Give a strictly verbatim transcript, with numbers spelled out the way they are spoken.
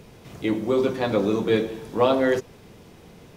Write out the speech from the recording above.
It will depend a little bit. Wrong Earth